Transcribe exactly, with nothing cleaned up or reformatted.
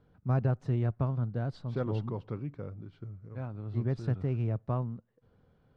Maar dat uh, Japan van Duitsland... Zelfs won, Costa Rica. Dus, uh, ja. Ja, dat was die dat, wedstrijd uh, tegen Japan